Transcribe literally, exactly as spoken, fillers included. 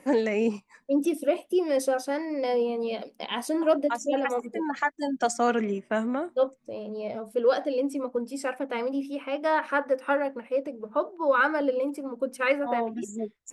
ولا ايه؟ انتي فرحتي مش عشان يعني عشان ردة عشان فعل حسيت مامتك. ان حد انتصر لي، فاهمة؟ بالظبط، يعني في الوقت اللي انتي ما كنتيش عارفة تعملي فيه حاجة، حد اتحرك ناحيتك بحب وعمل اللي انتي ما كنتش عايزة اه تعمليه. بالظبط.